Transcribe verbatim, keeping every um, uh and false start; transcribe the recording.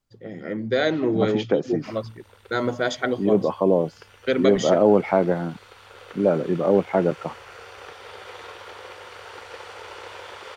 عمدان و- مفيش تأسيس. وخلاص كده، لا ما فيهاش حاجة خالص يبقى خلاص، غير باب يبقى الشقة. أول حاجة لا لا يبقى أول حاجة الكهرباء.